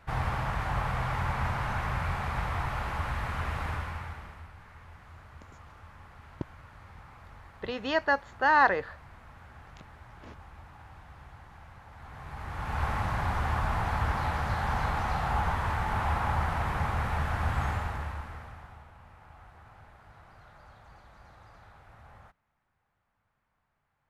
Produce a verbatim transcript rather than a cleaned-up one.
Привет от старых!